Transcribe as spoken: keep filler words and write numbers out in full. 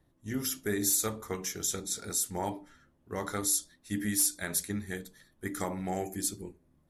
Youth-based subculture such as mob, rockers, hippies and skinhead become more visible.